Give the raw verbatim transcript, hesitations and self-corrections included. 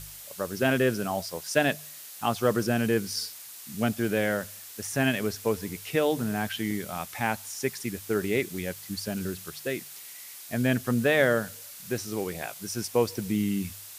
of Representatives and also Senate. House of Representatives went through there. The Senate, it was supposed to get killed, and it actually uh, passed sixty to thirty-eight. We have two senators per state. And then from there, this is what we have. This is supposed to be